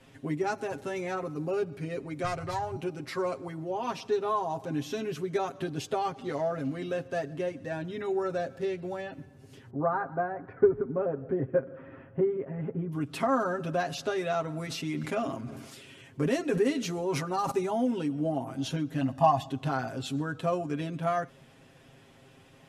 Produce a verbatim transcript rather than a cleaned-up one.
We got that thing out of the mud pit. We got it onto the truck. We washed it off. And as soon as we got to the stockyard and we let that gate down, you know where that pig went? Right back to the mud pit. He, he returned to that state out of which he had come. But individuals are not the only ones who can apostatize. We're told that entire